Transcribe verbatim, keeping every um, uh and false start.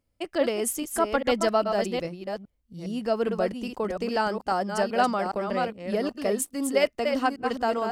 ಕಡೆ ಸಿಕ್ಕಾಪಟ್ಟೆ ಜವಾಬ್ದಾರಿ ಇವೆ. ಈಗ ಅವ್ರು ಬಡ್ತಿ ಕೊಡ್ತಿಲ್ಲ ಅಂತ ಜಗಳ ಮಾಡ್ಕೊಂಡ್ರೆ ಎಲ್ ಕೆಲ್ಸದಿಂದ್ಲೇ ತೆಗ್ದ್ ಹಾಕ್ಬಿಡ್ತಾರೋ